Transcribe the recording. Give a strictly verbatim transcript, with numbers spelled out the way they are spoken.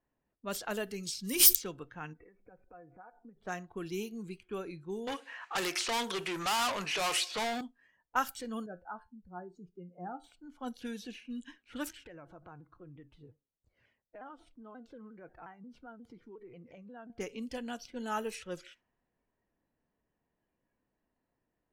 Was allerdings nicht so bekannt ist, dass Balzac mit seinen Kollegen Victor Hugo, Alexandre Dumas und Georges Sand achtzehnhundertachtunddreißig den ersten französischen Schriftstellerverband gründete. Erst neunzehnhunderteinundzwanzig wurde in England der Internationale Schriftsteller